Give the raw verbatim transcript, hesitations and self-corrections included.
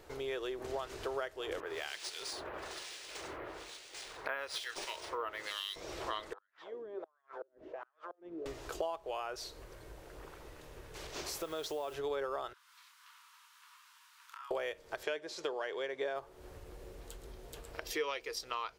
immediately run directly over the axis. That's your fault for running the wrong, wrong direction. You ran the wrong direction. I was running clockwise. It's the most logical way to run. Wait, I feel like this is the right way to go. I feel like it's not.